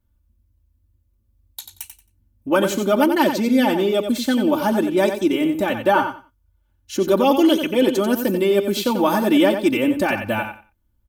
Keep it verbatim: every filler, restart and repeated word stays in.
Wane shugaban Najeriya ne ya fi shan wahalar yaƙi da 'yan ta'adda? Shugaba Goodluck Ebele Jonathan ne ya fi shan wahalar yaƙi da 'yan ta'adda.